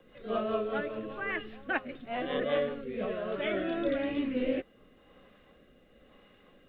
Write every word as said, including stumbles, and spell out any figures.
Like last night. And every other reindeer.